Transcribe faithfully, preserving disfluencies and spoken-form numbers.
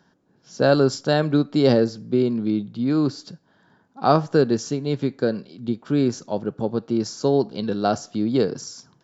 seller's stamp duty has been reduced after the significant decrease of the properties sold in the last few years